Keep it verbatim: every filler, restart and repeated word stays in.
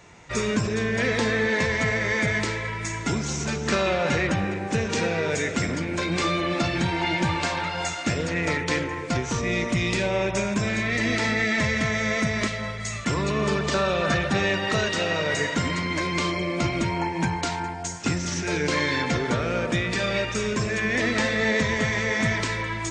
उसका है इंतजार क्यों, ऐ दिल किसी की याद में होता है बेकरार क्यों, जिसने बुला दिया तुझे